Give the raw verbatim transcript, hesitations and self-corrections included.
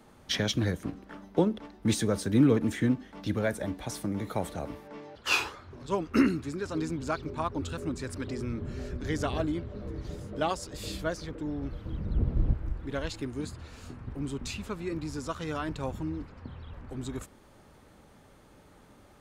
Recherchen helfen und mich sogar zu den Leuten führen, die bereits einen Pass von ihnen gekauft haben. So, wir sind jetzt an diesem besagten Park und treffen uns jetzt mit diesem Reza Ali. Lars, ich weiß nicht, ob du wieder recht geben wirst. Umso tiefer wir in diese Sache hier eintauchen, umso